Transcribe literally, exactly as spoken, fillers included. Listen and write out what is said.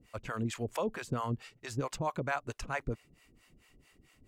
attorneys will focus on is they'll talk about the type of